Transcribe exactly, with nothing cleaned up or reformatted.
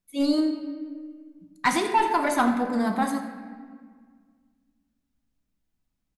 Sim. A gente pode conversar um pouco numa próxima.